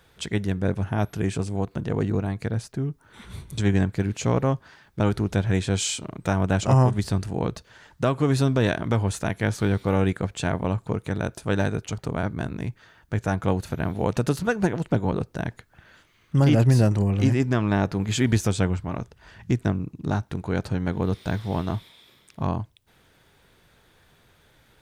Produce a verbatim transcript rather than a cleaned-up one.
csak egy ember van hátra, és az volt nagyjából egy órán keresztül, és végül nem került sorra, mert hogy túlterheléses támadás Aha. akkor viszont volt. De akkor viszont be, behozták ezt, hogy akkor a recaptchával akkor kellett, vagy lehetett csak tovább menni. Meg talán Cloudflare-en volt. Tehát ott, meg, meg, ott megoldották. Meg itt, lehet mindent oldani. Itt, itt nem látunk, és így biztonságos maradt. Itt nem láttunk olyat, hogy megoldották volna a